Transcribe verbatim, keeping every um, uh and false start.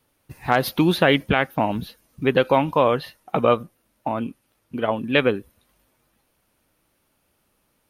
Has two side platforms, with a concourse above on ground level.